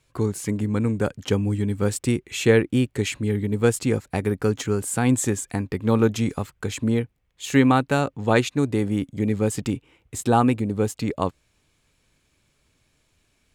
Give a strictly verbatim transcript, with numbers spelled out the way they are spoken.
ꯁ꯭ꯀꯨꯜꯁꯤꯡꯒꯤ ꯃꯅꯨꯡꯗ Jammu university, ꯁꯦꯔ-ꯏ-ꯀꯥꯁꯃꯤꯔ university of agricultural sciences and technology of Kashmir, Shri Mata Vaishno Devi university, Islamic university of